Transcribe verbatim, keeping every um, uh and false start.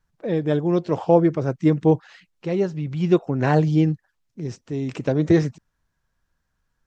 eh, de algún otro hobby o pasatiempo que hayas vivido con alguien, este, y que también te hayas